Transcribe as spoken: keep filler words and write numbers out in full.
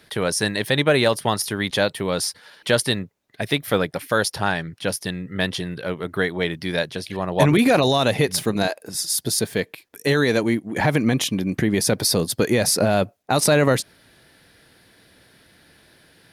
to us. And if anybody else wants to reach out to us, Justin, I think for like the first time, Justin mentioned a, a great way to do that. Just you want to walk. And we got a lot of hits from that specific area that we haven't mentioned in previous episodes. But yes, uh, outside of our